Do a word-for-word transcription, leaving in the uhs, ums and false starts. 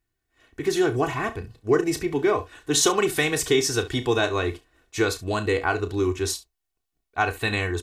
Because you're like, what happened? Where did these people go? There's so many famous cases of people that like just one day out of the blue, just out of thin air, just